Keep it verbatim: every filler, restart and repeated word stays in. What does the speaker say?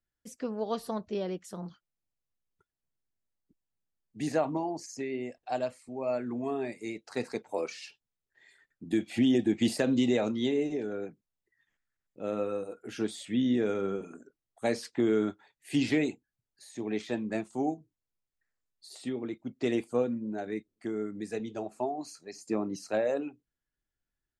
Qu'est-ce que vous ressentez, Alexandre? Bizarrement, c'est à la fois loin et très très proche. Depuis, depuis samedi dernier, euh, euh, je suis euh, presque figé sur les chaînes d'infos, sur les coups de téléphone avec euh, mes amis d'enfance restés en Israël,